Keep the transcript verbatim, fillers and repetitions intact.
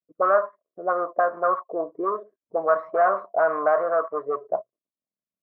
S'han implementat nous cultius comercials en l'àrea del projecte.